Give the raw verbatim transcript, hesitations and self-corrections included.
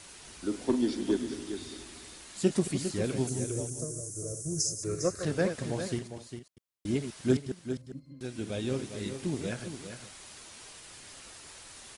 Le premier juillet deux mille dix. C'est officiel, vous venez de l'entendre de la bouche de notre évêque, commencé. Le diocèse de Bayonne est ouvert.